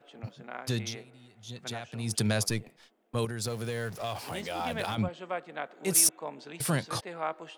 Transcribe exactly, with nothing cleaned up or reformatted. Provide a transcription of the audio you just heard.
the J- J- Japanese domestic motors over there. Oh my God. I'm, it's different